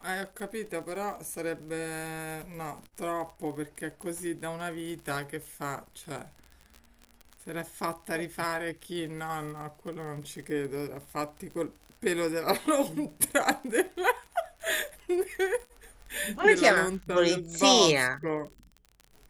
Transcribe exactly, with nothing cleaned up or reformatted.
Eh, ho capito, però sarebbe... no, troppo, perché è così da una vita che fa, cioè, se l'è fatta rifare chi? No, no, a quello non ci credo, l'ha fatti col pelo della lontra, della, Come della chiama? lontra del Polizia. bosco.